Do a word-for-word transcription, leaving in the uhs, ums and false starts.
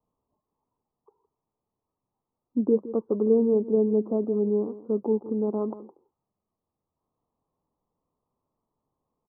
Приспособление для натягивания прогулки на рамки.